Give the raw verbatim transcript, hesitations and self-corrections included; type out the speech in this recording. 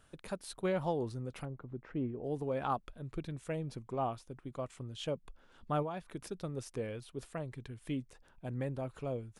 It cut square holes in the trunk of the tree all the way up and put in frames of glass that we got from the ship. My wife could sit on the stairs with Frank at her feet and mend our clothes.